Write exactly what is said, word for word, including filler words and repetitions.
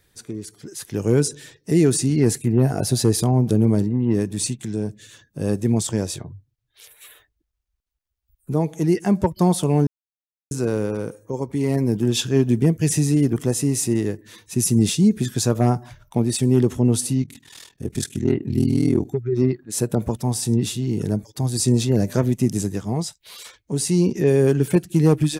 scléreuse et aussi est-ce qu'il y a association d'anomalies du cycle euh, démonstration. Donc, il est important selon les euh, européennes de, de bien préciser et de classer ces, ces synéchies puisque ça va conditionner le pronostic puisqu'il est lié ou couplé cette importance synéchie, l'importance de synéchie à la gravité des adhérences. Aussi, euh, le fait qu'il y a plusieurs